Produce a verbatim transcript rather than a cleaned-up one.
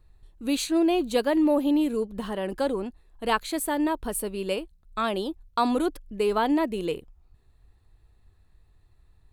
विष्णूने जगन्मोहिनी रूप धारण करून राक्षसांना फसविले आणि अमृत देवांना दिले.